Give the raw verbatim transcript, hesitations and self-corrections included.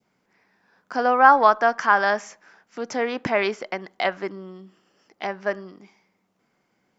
Colora Water Colours Furtere Paris and Avene Avene